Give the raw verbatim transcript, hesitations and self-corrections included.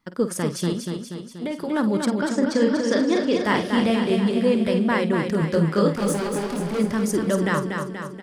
Cá cược giải trí. Đây cũng là một trong các sân chơi hấp dẫn nhất hiện tại khi đem đến những game đánh bài đổi thưởng tầm cỡ thế giới, thành viên tham dự đông đảo.